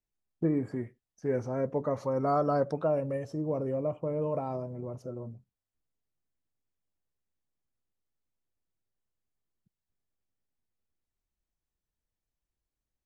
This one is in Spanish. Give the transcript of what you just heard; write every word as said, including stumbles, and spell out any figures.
Sí, sí, sí, esa época fue la, la época de Messi y Guardiola fue dorada en el Barcelona.